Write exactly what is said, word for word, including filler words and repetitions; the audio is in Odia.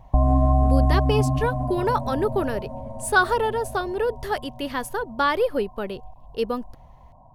ବୁଦାପେଷ୍ଟର କୋଣ ଅନୁକୋଣରେ ସହରର ସମୃଦ୍ଧ ଇତିହାସ ବାରି ହୋଇପଡ଼େ ଏବଂ